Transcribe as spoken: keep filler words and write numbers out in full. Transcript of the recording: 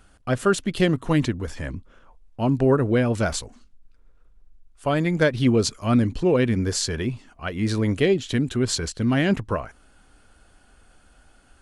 I first became acquainted with him on board a whale vessel. Finding that he was unemployed in this city, I easily engaged him to assist in my enterprise.